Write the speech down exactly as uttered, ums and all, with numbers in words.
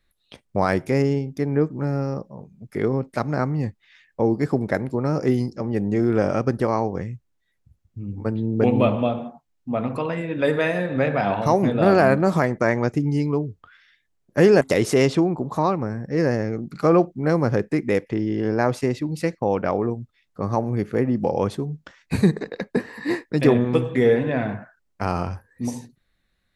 Ngoài cái cái nước nó kiểu tắm nó ấm nha. Ôi cái khung cảnh của nó y ông nhìn như là ở bên châu Âu vậy. Ừ. mình Ủa mà mình mà mà nó có lấy lấy vé vé vào không hay Không, nó là? là nó hoàn toàn là thiên nhiên luôn. Ý là chạy xe xuống cũng khó mà, ý là có lúc nếu mà thời tiết đẹp thì lao xe xuống sát hồ đậu luôn, còn không thì phải đi bộ xuống. Nói Ê, chung tức ghê ấy nha. ờ